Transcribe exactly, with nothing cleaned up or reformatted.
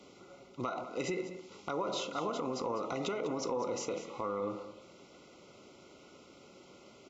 But is it? I watch I watch almost all. I enjoy almost all except horror.